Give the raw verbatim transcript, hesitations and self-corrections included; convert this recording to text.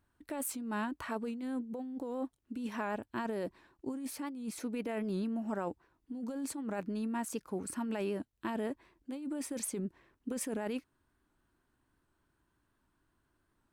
कासिमआ थाबैनो बंग', बिहार आरो उरिछानि सुबेदारनि महराव मुगल सम्राटनि मासिखौ सामलायो आरो नै बोसोरसिम बोसोरारि